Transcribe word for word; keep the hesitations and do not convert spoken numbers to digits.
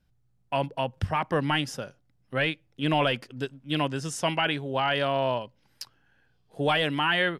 a, a proper mindset, right? You know, like, the, you know, this is somebody who I, uh, who I admire